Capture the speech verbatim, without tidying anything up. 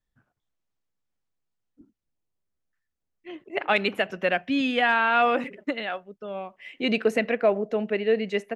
Ho iniziato terapia, ho ho avuto io dico sempre che ho avuto un periodo di gestazione